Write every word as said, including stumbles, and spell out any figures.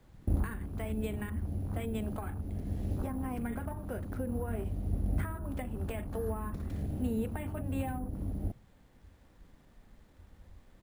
อ่ะใจเย็นนะใจเย็นก่อนยังไงมันก็ต้องเกิดขึ้นเว้ยถ้ามึงจะเห็นแก่ตัวหนีไปคนเดียว